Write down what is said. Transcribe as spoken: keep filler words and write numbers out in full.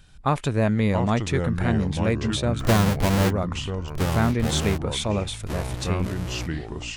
After their meal, After my two companions meal, laid themselves down upon their rugs, found in sleep a solace for their fatigue.